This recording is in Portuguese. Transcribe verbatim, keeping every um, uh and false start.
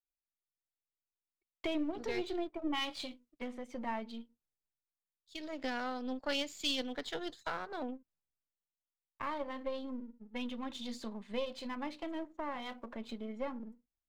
Tem muito Lugar... vídeo na internet dessa cidade. Que legal, não conhecia, nunca tinha ouvido falar, não. Ah, ela vem, vende um monte de sorvete, ainda mais que é nessa época de dezembro.